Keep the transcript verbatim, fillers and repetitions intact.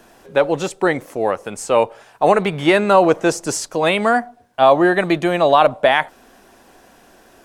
that we'll just bring forth. And so I want to begin, though, with this disclaimer. Uh, we're going to be doing a lot of back